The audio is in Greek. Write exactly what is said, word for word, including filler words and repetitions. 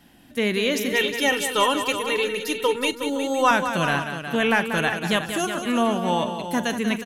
εταιρείες στη Γαλλική Alstom και την ελληνική τομή του Άκτορα, του Ελάκτορα. Για ποιον λόγο, κατά την